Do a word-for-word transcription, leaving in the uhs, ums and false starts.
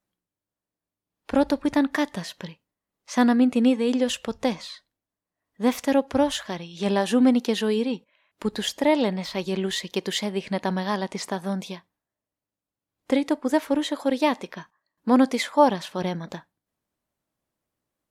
Πρώτο που ήταν κάτασπρη, σαν να μην την είδε ήλιος ποτές. Δεύτερο πρόσχαρη, γελαζούμενη και ζωηρή, που τους τρέλαινε σαν γελούσε και τους έδειχνε τα μεγάλα της τα δόντια. Τρίτο που δεν φορούσε χωριάτικα, μόνο της χώρας φορέματα.